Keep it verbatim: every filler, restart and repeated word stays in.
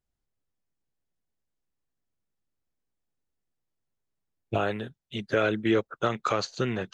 Yani ideal bir yapıdan kastın ne